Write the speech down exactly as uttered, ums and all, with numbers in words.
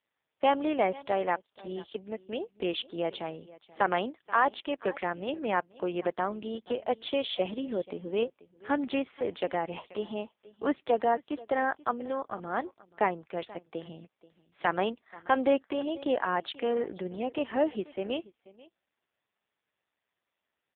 Family life style آپ کی خدمت میں پیش کیا جائے۔ سامعین، آج کے پروگرام میں میں آپ کو یہ بتاؤں گی کہ اچھے شہری ہوتے ہوئے ہم جس جگہ رہتے ہیں اس جگہ کس طرح امن و امان قائم کر سکتے ہیں۔ سامعین، ہم دیکھتے ہیں کہ آج کل دنیا کے ہر حصے میں